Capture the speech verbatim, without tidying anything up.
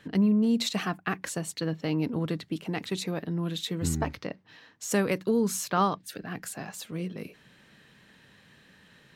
And you need to have access to the thing in order to be connected to it, in order to respect mm. it. So it all starts with access, really.